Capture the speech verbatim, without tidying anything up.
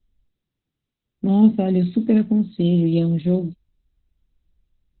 Nossa, olha, eu super aconselho, e é um jogo.